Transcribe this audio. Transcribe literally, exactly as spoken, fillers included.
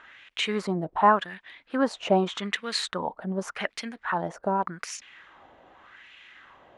Choosing the powder, he was changed into a stork and was kept in the palace gardens.